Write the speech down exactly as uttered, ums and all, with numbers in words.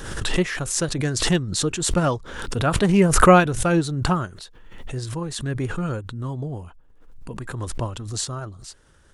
but Hysh hath set against him such a spell, that after he hath cried a thousand times, his voice may be heard no more, but becometh part of the silence.